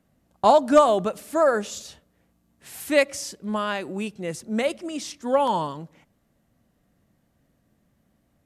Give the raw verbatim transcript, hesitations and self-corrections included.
I'll go, but first, fix my weakness. Make me strong